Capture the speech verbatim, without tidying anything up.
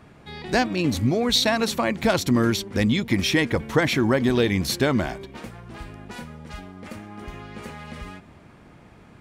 That means more satisfied customers than you can shake a pressure-regulating stem at.